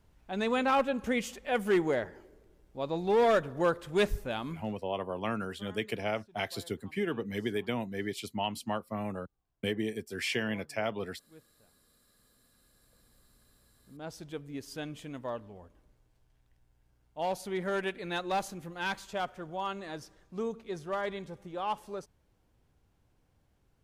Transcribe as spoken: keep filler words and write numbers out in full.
And they went out and preached everywhere, while the Lord worked with them. Home with a lot of our learners, you know, they could have access to a computer, but maybe they don't. Maybe it's just mom's smartphone, or maybe if they're sharing a tablet or something. The message of the ascension of our Lord. Also, we heard it in that lesson from Acts chapter one as Luke is writing to Theophilus.